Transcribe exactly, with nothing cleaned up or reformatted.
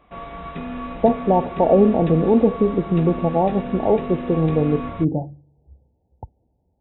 Das lag vor allem an den unterschiedlichen literarischen Ausrichtungen der Mitglieder.